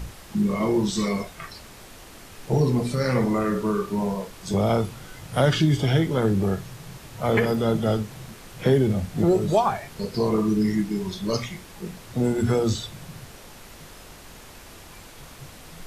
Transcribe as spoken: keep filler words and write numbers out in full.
You know, I was uh, I wasn't a fan of Larry Bird growing up. So I, I actually used to hate Larry Bird. I, I, I, I hated him. Well, why? I thought everything he did was lucky. I mean, because